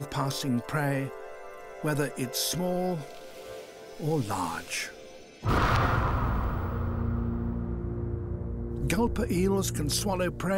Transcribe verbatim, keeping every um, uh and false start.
passing prey, whether it's small or large. Gulper eels can swallow prey